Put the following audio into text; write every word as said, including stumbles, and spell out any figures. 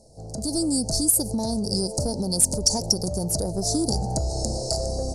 giving you peace of mind that your equipment is protected against overheating.